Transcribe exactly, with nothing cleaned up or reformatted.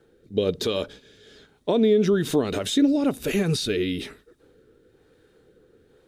But uh, on the injury front, I've seen a lot of fans say